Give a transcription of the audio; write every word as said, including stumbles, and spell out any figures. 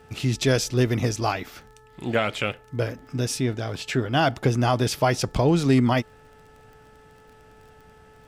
he's just living his life. Gotcha. But let's see if that was true or not, because now this fight supposedly might